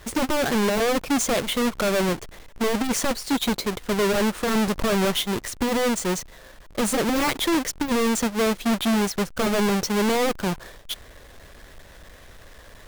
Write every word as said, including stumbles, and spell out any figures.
A simpler and moral conception of government may be substituted for the one formed upon Russian experiences, is that the actual experience of refugees with government in America